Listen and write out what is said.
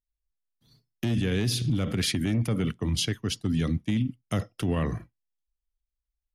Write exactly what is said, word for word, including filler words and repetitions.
Ella es la presidenta del consejo estudiantil actual.